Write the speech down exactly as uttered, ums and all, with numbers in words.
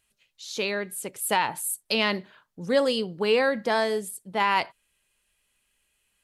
shared success? And really, where does that